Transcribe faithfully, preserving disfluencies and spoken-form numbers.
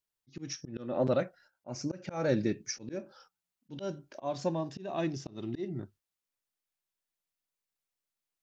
iki buçuk milyonu alarak aslında kar elde etmiş oluyor. Bu da arsa mantığıyla aynı sanırım değil mi?